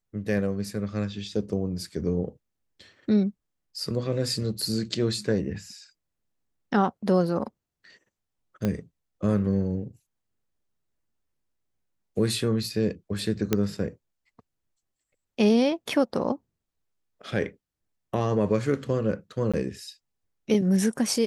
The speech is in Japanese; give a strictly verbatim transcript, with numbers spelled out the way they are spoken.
みたいなお店の話したと思うんですけど、うん。その話の続きをしたいです。あ、どうぞ。はい。あの、美味しいお店教えてください。えー、京都。はい。ああ、まあ場所は問わない、問わないです。え、難し